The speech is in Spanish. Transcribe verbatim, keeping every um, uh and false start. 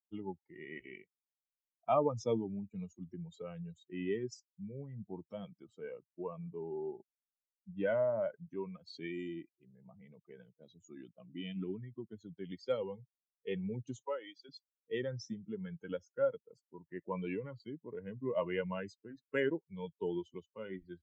algo que ha avanzado mucho en los últimos años y es muy importante. O sea, cuando ya yo nací, y me imagino que en el caso suyo también, lo único que se utilizaban en muchos países eran simplemente las cartas, porque cuando yo nací, por ejemplo, había MySpace, pero no todos los países